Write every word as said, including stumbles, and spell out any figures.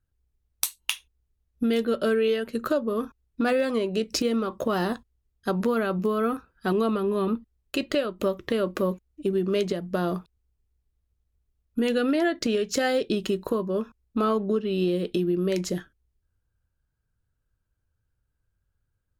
Mego oryeyo kikopo ma rangigi tye makwar, aboro aboro, angom angom ki te opok te opok i wi meja bao. Mego mito tiyo cai i kikopo ma ogudo iye i wi meja.